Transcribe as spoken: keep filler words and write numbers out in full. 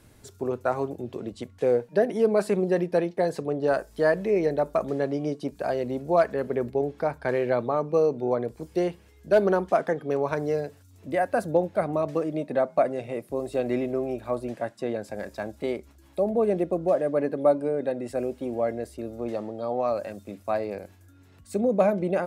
sepuluh tahun untuk dicipta, dan ia masih menjadi tarikan semenjak tiada yang dapat menandingi ciptaan yang dibuat daripada bongkah Carrera marble berwarna putih dan menampakkan kemewahannya. Di atas bongkah marble ini terdapatnya headphones yang dilindungi housing kaca yang sangat cantik, tombol yang diperbuat daripada tembaga dan disaluti warna silver yang mengawal amplifier. Semua bahan binaan